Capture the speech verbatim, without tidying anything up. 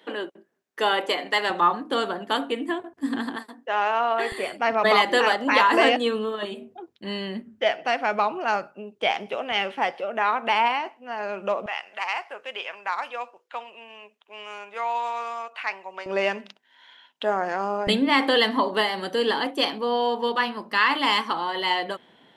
được cờ chạm tay vào bóng, tôi vẫn có kiến thức. Trời ơi, chạm tay vào Vậy là bóng tôi là vẫn phạt giỏi hơn liền. nhiều người. Ừ. Chạm tay vào bóng là chạm chỗ nào phạt chỗ đó, đá là đội bạn đá từ cái điểm đó vô công vô thành của mình liền. Trời ơi. Tính ra tôi làm hậu vệ mà tôi lỡ chạm vô vô banh một cái là họ là đội